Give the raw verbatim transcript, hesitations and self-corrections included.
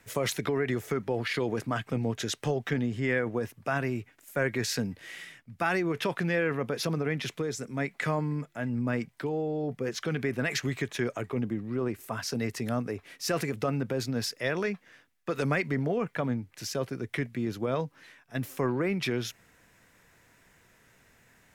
First, the Go Radio Football Show with Macklin Motors. Paul Cooney here with Barry Ferguson. Barry, we were talking there about some of the Rangers players that might come and might go, but it's going to be, the next week or two are going to be really fascinating, aren't they? Celtic have done the business early, but there might be more coming to Celtic. There could be as well. And for Rangers,